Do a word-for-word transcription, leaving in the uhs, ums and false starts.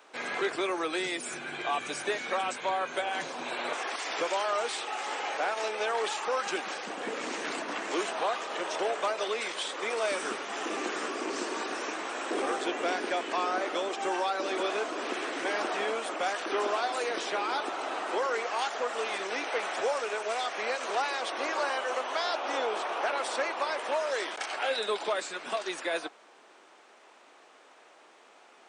Quick little release off the stick, crossbar back. Tavares battling there with Spurgeon. Loose puck controlled by the Leafs. Nylander turns it back up high, goes to Riley with it. Matthews back to Riley, a shot. Murray awkwardly leaping toward it. It went off the end glass. Nylander to Matthews, and a save by Fleury. There's no question about these guys.